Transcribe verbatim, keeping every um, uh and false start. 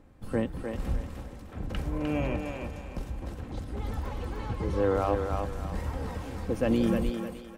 Print, print, print. Mm. Is there out? Is any, any, any